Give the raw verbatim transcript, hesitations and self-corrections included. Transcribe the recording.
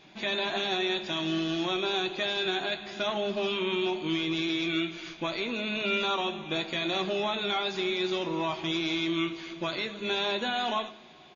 لآية وما كان أكثرهم مؤمنين وإن ربك لهو العزيز الرحيم وإذ نادى رب